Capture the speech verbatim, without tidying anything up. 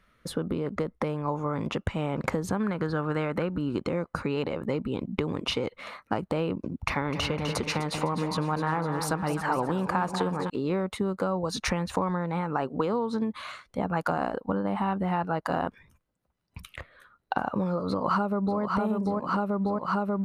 this would be a good thing over in Japan, because some niggas over there, they be, they're creative, they be doing shit, like they turn shit into Transformers and whatnot. I remember somebody's Halloween costume like a year or two ago was a Transformer, and they had like wheels, and they had like a, what do they have, they had like a, uh, one of those little hoverboard things, hoverboard, hoverboard, hoverboard.